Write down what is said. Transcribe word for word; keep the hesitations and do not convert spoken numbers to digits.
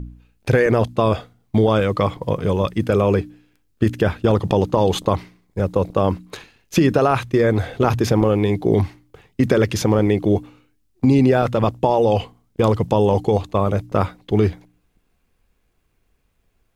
treenauttaa mua, joka, jolla itsellä oli pitkä jalkapallotausta. Ja tota, siitä lähtien lähti semmoinen niin kuin, itsellekin semmoinen niin kuin niin jäätävä palo jalkapalloa kohtaan, että tuli